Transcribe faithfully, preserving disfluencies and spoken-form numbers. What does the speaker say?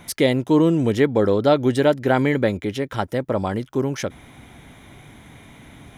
scan करून म्हजें बडौदा गुजरात ग्रामीण बँकेचें खातें प्रमाणीत करूंक शक